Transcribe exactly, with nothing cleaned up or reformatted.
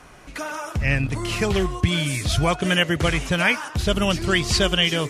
and the Killer Bees. Welcome in, everybody, tonight. seven one three, seven eight zero,